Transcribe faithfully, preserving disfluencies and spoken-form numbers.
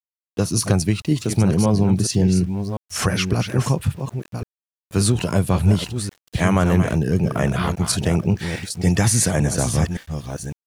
Das ist ganz wichtig, dass man immer so ein bisschen Fresh Blood im Kopf versucht, einfach nicht permanent an irgendeinen Haken zu denken, denn das ist eine Sache.